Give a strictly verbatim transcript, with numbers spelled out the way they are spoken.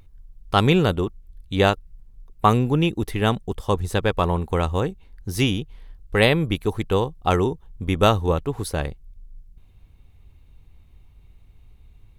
তামিলনাডুত ইয়াক পাঙ্গুনি উথিৰাম উৎসৱ হিচাপে পালন কৰা হয়, যি প্ৰেম বিকশিত আৰু বিবাহ হোৱাটো সূচায়।